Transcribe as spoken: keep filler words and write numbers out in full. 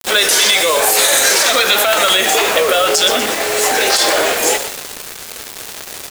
Played mini golf with the family in Belgium.